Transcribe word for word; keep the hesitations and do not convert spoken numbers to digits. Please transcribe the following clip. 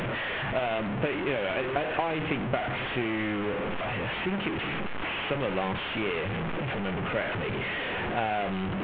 Um, but you know, I, I, I think back to, I think it was summer last year, if I remember correctly. Um,